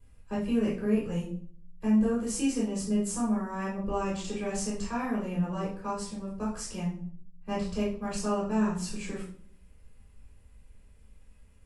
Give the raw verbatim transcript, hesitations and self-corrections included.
I feel it greatly, and though the season is midsummer I am obliged to dress entirely in a light costume of buckskin, and to take Marsala baths which ref